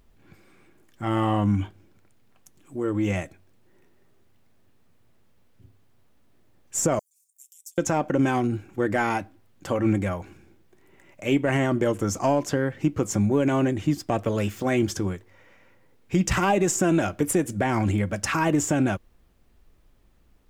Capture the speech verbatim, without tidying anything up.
Um, where are we at? So, to the top of the mountain where God told him to go. Abraham built his altar. He put some wood on it. He's about to lay flames to it. He tied his son up. It says bound here, but tied his son up.